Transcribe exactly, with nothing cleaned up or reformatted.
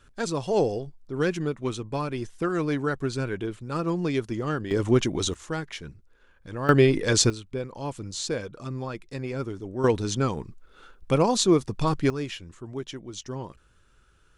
As a whole, the regiment was a body thoroughly representative not only of the army of which it was a fraction, an army, as has been often said, unlike any other the world has known, but also of the population from which it was drawn.